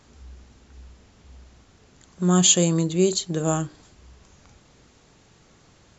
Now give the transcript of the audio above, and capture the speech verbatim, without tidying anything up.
маша и медведь два